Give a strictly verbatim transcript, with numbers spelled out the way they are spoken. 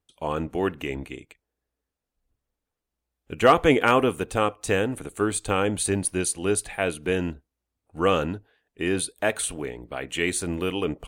on Board Game Geek. Dropping out of the top ten for the first time since this list has been run is X-Wing by Jason Little and